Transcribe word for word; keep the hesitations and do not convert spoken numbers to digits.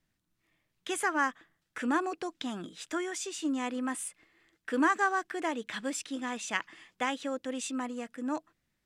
今朝は熊本県人吉市にあります球磨川くだり株式会社代表取締役の